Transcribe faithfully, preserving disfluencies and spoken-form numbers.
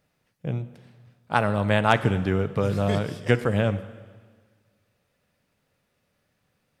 And I don't know, man, I couldn't do it, but uh, good for him.